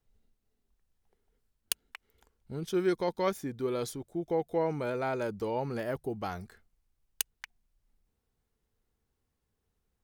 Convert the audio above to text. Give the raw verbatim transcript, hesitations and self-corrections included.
Ŋutsuvi kɔkɔ si do le suku kɔkɔ me la le dɔ wɔm le Ecobank.